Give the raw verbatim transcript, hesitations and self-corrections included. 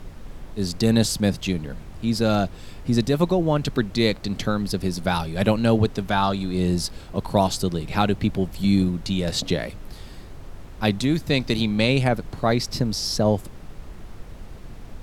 is Dennis Smith Junior He's a he's a difficult one to predict in terms of his value. I don't know what the value is across the league. How do people view D S J? I do think that he may have priced himself